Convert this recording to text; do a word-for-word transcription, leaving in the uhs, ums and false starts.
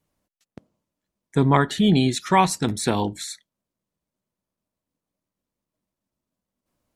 The Martinis cross themselves.